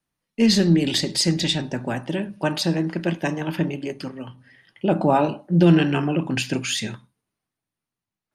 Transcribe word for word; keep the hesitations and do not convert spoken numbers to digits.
És en mil set-cents seixanta-quatre quan sabem que pertany a la família Torró, la qual dóna nom a la construcció.